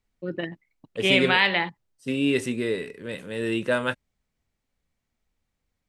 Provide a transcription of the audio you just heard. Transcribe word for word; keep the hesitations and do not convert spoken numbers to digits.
Puta, Así qué que, me- mala. sí, así que me, me dedicaba más